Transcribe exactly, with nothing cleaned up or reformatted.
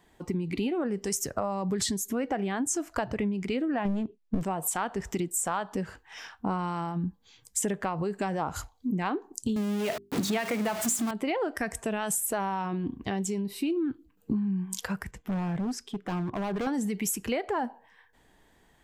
эмигрировали, то есть э, большинство итальянцев, которые эмигрировали, они в двадцатых, тридцатых, э, сороковых годах, да, и я когда посмотрела как-то раз э, один фильм, как это по-русски, там «Ладроnes de bicicleta»,